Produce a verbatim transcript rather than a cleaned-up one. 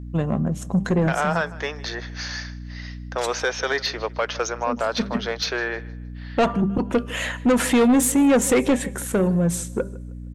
problema, mas com crianças. Ah, entendi. Então você é seletiva, pode fazer maldade com gente. No filme, sim, eu sei que é ficção, mas